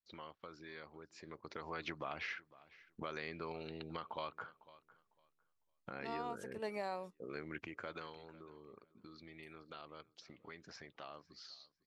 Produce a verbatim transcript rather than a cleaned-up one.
Costumava fazer a rua de cima contra a rua de baixo, valendo um- uma coca. Aí eu, Nossa, que le- legal. eu lembro que cada um do- dos meninos dava cinquenta centavos.